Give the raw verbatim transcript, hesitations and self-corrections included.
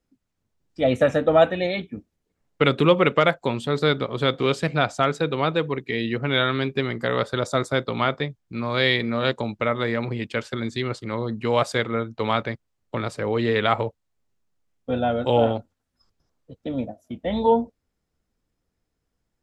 Si hay salsa de tomate, le echo. Pero tú lo preparas con salsa de tomate, o sea, tú haces la salsa de tomate porque yo generalmente me encargo de hacer la salsa de tomate, no de, no de comprarla, digamos, y echársela encima, sino yo hacer el tomate con la cebolla y el ajo. Pues la verdad O, es que, mira, si tengo